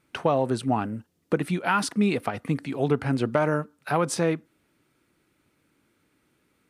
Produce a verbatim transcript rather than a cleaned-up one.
twelve is one. But if you ask me if I think the older pens are better, I would say